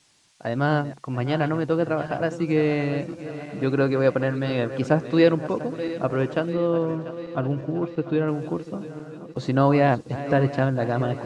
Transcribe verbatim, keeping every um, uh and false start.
Además, con mañana no me toca trabajar, así que yo creo que voy a ponerme quizás a estudiar un poco, aprovechando algún curso, estudiar algún curso, o si no voy a estar echado en la cama